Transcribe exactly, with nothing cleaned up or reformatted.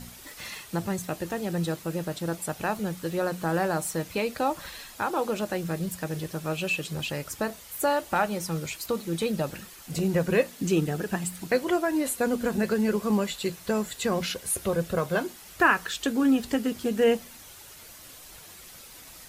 Na Państwa pytania będzie odpowiadać radca prawny Wioletta Lelas-Piejko, a Małgorzata Iwanicka będzie towarzyszyć naszej ekspertce. Panie są już w studiu. Dzień dobry. Dzień dobry. Dzień dobry Państwu. Regulowanie stanu prawnego nieruchomości to wciąż spory problem? Tak, szczególnie wtedy, kiedy